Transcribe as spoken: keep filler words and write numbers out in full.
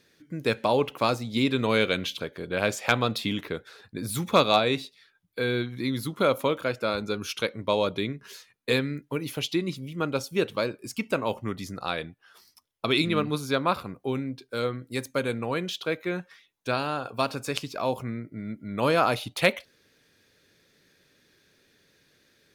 der baut quasi jede neue Rennstrecke. Der heißt Hermann Thielke. Super reich, äh, irgendwie super erfolgreich da in seinem Streckenbauer-Ding. Ähm, und ich verstehe nicht, wie man das wird, weil es gibt dann auch nur diesen einen. Aber irgendjemand mhm. muss es ja machen. Und ähm, jetzt bei der neuen Strecke, da war tatsächlich auch ein, ein neuer Architekt